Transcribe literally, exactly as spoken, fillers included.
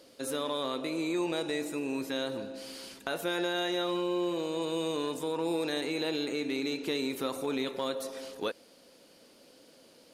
زرابي مبثوثة أفلا ينظرون إلى الإبل كيف خلقت